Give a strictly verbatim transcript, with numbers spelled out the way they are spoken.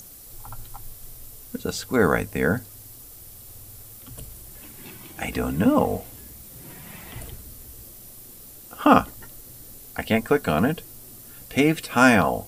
There's a square right there. I don't know. Huh. I can't click on it. Paved tile.